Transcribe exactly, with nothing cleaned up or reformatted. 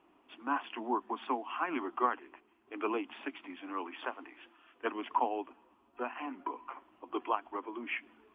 His masterwork was so highly regarded in the late sixties and early seventies that it was called the Handbook of the Black Revolution.